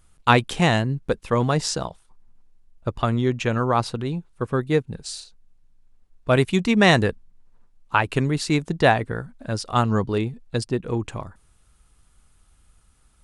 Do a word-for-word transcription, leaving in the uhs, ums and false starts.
I can but throw myself upon your generosity for forgiveness. But if you demand it, I can receive the dagger as honorably as did Otar."